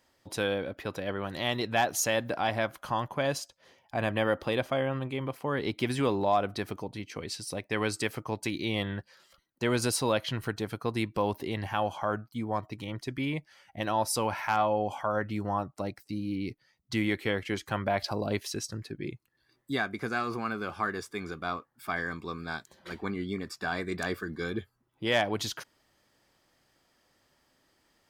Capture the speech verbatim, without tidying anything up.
to appeal to everyone. And that said, I have Conquest and I've never played a Fire Emblem game before. It gives you a lot of difficulty choices. Like there was difficulty in, there was a selection for difficulty both in how hard you want the game to be and also how hard you want like the do your characters come back to life system to be. Yeah, because that was one of the hardest things about Fire Emblem, that like when your units die, they die for good. Yeah, which is cr-